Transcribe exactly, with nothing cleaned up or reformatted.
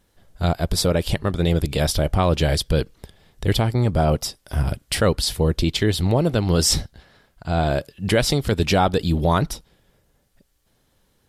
uh, episode. I can't remember the name of the guest. I apologize, but they're talking about uh, tropes for teachers, and one of them was uh, dressing for the job that you want.